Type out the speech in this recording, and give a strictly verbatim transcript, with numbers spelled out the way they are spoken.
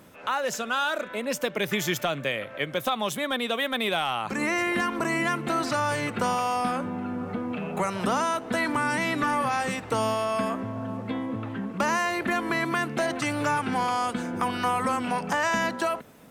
Ha de sonar en este preciso instante. Empezamos. Bienvenido, bienvenida. Brillan, brillan tus ojitos cuando te imagino abajito. Baby, en mi mente chingamos, aún no lo hemos hecho.